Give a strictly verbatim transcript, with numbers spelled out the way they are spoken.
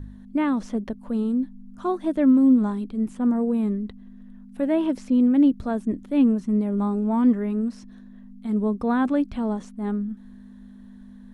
"Now," said the Queen, "call hither Moonlight and Summer Wind, for they have seen many pleasant things in their long wanderings, and will gladly tell us them."